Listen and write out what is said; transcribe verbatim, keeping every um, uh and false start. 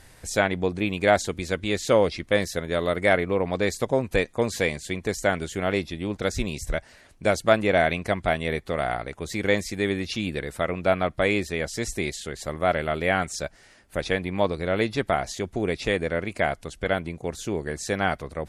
Bersani, Boldrini, Grasso, Pisapia e Soci pensano di allargare il loro modesto consenso intestandosi una legge di ultrasinistra da sbandierare in campagna elettorale. Così Renzi deve decidere, fare un danno al Paese e a se stesso e salvare l'alleanza facendo in modo che la legge passi, oppure cedere al ricatto sperando in cuor suo che il Senato, tra